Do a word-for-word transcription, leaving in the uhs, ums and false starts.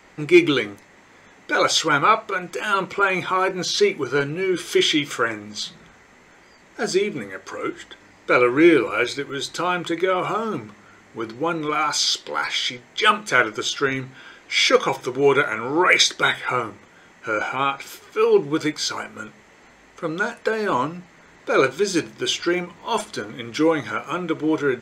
Giggling, Bella swam up and down playing hide and seek with her new fishy friends. As evening approached, Bella realised it was time to go home. With one last splash she jumped out of the stream, shook off the water and raced back home, her heart filled with excitement. From that day on, Bella visited the stream often, enjoying her underwater